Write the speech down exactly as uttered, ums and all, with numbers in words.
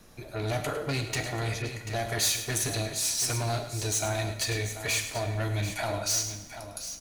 elaborately decorated lavish residence similar in design to Fishbourne Roman Palace.